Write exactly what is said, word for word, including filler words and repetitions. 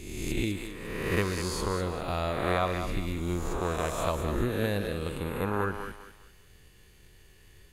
there was this sort of uh, reality T V move toward like self-improvement and looking inward.